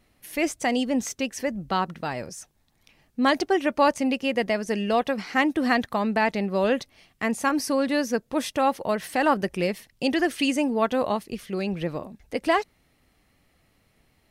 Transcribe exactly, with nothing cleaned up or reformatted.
fists and even sticks with barbed wires. Multiple reports indicate that there was a lot of hand-to-hand combat involved, and some soldiers were pushed off or fell off the cliff into the freezing water of a flowing river. The clash